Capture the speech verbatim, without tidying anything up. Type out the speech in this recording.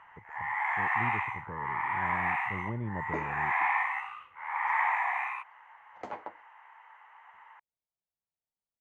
the, the leadership ability and the winning ability.